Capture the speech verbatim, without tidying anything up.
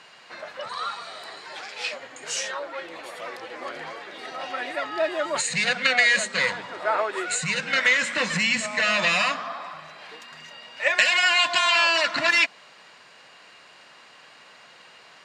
Siedme miesto. Siedme miesto získava Eva Hotová.